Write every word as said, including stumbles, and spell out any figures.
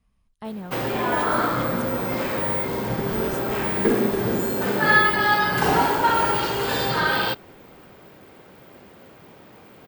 I know.